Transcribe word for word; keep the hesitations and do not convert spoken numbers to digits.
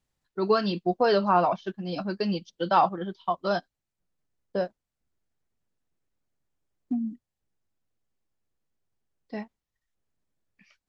如果你不会的话，老师肯定也会跟你指导或者是讨论。对，嗯，对。